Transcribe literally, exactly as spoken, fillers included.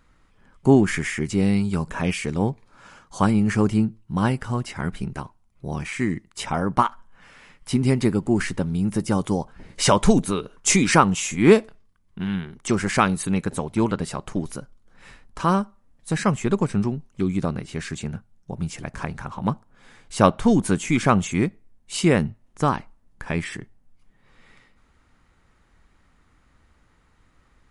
故事时间又开始喽，欢迎收听 Michael 钱儿频道，我是钱儿爸。今天这个故事的名字叫做小兔子去上学。嗯，就是上一次那个走丢了的小兔子。他在上学的过程中又遇到哪些事情呢？我们一起来看一看好吗？小兔子去上学，现在开始。